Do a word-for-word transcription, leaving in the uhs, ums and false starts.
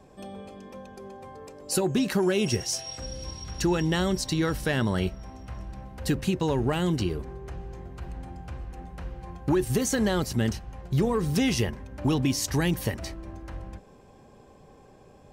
So be courageous to announce to your family, to people around you. With this announcement, your vision will be strengthened.